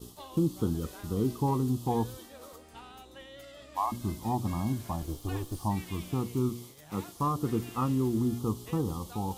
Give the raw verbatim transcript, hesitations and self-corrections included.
Kingston yesterday, calling for marches organised by the Toronto Council of Churches as part of its annual week of prayer for